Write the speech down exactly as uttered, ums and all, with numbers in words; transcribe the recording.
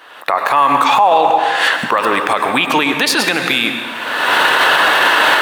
dot com called Brotherly Puck Weekly. This is going to be